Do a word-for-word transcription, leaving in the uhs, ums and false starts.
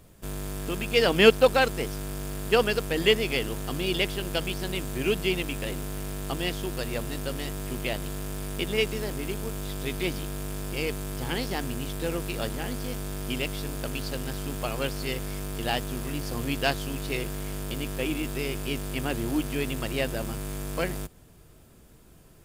તો બી કે અમે તો કરતે જ. જો મેં તો પહેલેથી કહેલું, અમે ઇલેક્શન કમિશનની વિરુદ્ધ જઈને બી કહેલું અમે શું કરીએ, અમને તમે ચૂંટ્યા નહીં. એટલે it is a very good strategy. એ જાણે છે આ મિનિસ્ટરો કે અજાણે છે ઇલેક્શન કમિશનના શું પાવર્સ છે, એટલે આ ચૂંટણી સંહિતા શું છે, એની કઈ રીતે એ એમાં રહેવું જ જોઈએ એની મર્યાદામાં. પણ